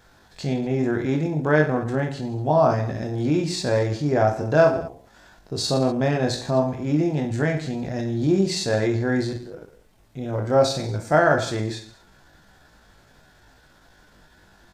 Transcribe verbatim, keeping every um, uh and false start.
King neither eating bread nor drinking wine, and ye say, He hath a devil. The Son of Man is come eating and drinking, and ye say," here he's, you know, addressing the Pharisees,